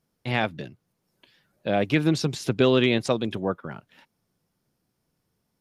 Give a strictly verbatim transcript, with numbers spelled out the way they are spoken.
They have been. Uh, give them some stability and something to work around.